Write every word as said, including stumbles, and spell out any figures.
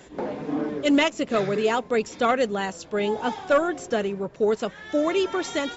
In Mexico, where the outbreak started last spring, a third study reports a forty percent